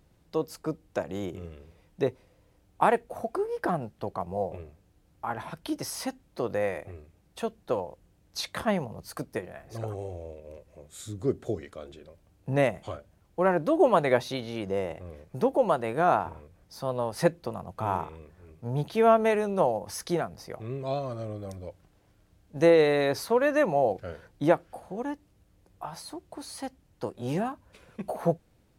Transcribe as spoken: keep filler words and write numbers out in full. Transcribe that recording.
ト作ったり、うん、であれ国技館とかも、うん、あれはっきり言ってセットでちょっと近いもの作ってるじゃないですか、うん、すごいぽい感じのねえ、はい、俺あれどこまでが シージー で、うん、どこまでがそのセットなのか、うんうんうん、見極めるの好きなんですよ、うん、ああなるほどなるほど。でそれでも、はい、いやこれあそこセットいやこ